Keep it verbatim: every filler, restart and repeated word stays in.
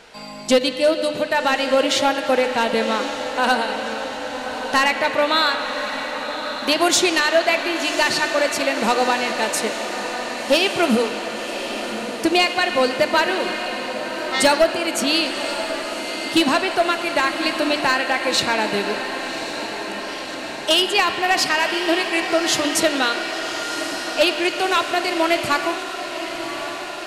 যদি কেউ দুফোঁটা বাড়ি বরিশন করে কাঁদে মা, তার একটা প্রমাণ। দেবর্ষি নারদ একদিন জিজ্ঞাসা করেছিলেন ভগবানের কাছে, হে প্রভু, তুমি একবার বলতে পারো জগতের জীব কিভাবে তোমাকে ডাকলে তুমি তার ডাকে সাড়া দেবে? এই যে আপনারা সারাদিন ধরে কীর্তন শুনছেন মা, এই কীর্তন আপনাদের মনে থাকুক।